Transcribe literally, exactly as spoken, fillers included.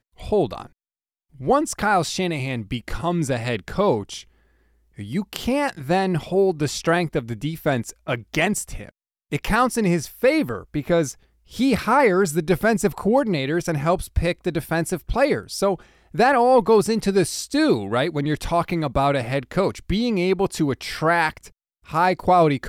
hold on. Once Kyle Shanahan becomes a head coach, you can't then hold the strength of the defense against him. It counts in his favor because he hires the defensive coordinators and helps pick the defensive players. So that all goes into the stew, right? When you're talking about a head coach, being able to attract high quality